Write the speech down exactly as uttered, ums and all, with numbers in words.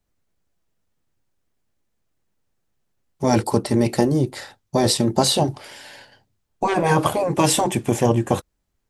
Ouais, le côté mécanique. Ouais, c'est une passion. Ouais, mais après une passion, tu peux faire du kart.